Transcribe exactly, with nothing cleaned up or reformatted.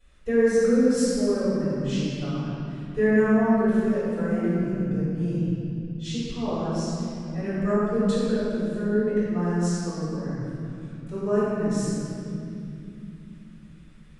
There is good spoilment, she thought. They are no longer fit for anything but me. She paused, and abruptly took up the third and last photograph. The likeness